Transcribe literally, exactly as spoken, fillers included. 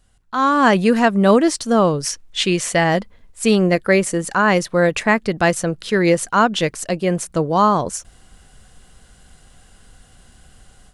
"Ah, you have noticed those," she said, seeing that Grace's eyes were attracted by some curious objects against the walls.